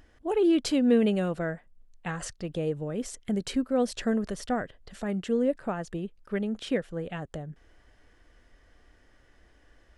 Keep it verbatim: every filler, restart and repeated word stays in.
"What are you two mooning over?" asked a gay voice, and the two girls turned with a start to find Julia Crosby grinning cheerfully at them.